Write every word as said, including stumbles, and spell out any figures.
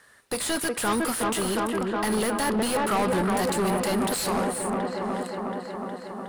Picture the trunk of a tree and let that be a problem that you intend to solve.